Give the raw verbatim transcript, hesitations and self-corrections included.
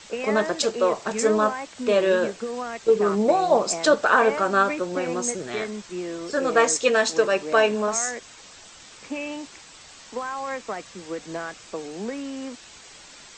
こうなんかちょっと集まってる部分もちょっとあるかなと思いますね。そういうの大好きな人がいっぱいいます。